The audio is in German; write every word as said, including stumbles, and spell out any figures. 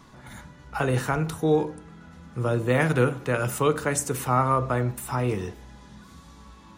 Alejandro Valverde, der erfolgreichste Fahrer beim Pfeil.